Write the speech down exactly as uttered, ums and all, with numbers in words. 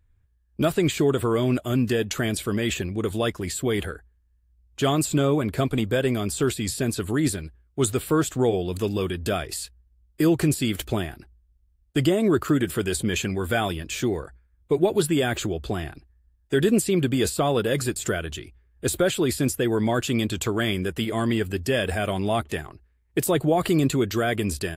Nothing short of her own undead transformation would have likely swayed her. Jon Snow and company betting on Cersei's sense of reason was the first roll of the loaded dice. Ill-conceived plan. The gang recruited for this mission were valiant, sure, but what was the actual plan? There didn't seem to be a solid exit strategy, especially since they were marching into terrain that the army of the dead had on lockdown. It's like walking into a dragon's den